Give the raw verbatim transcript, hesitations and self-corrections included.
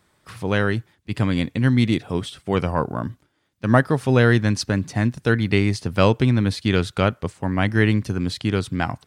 microfilariae, becoming an intermediate host for the heartworm. The microfilariae then spend ten to thirty days developing in the mosquito's gut before migrating to the mosquito's mouth.